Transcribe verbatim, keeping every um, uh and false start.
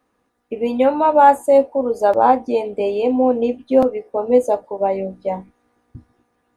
ibinyoma ba sekuruza bagendeyemo ni byo bikomeza kubayobya